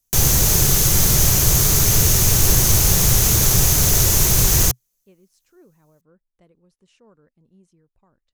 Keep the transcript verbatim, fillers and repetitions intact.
It is true, however, that it was the shorter and easier part.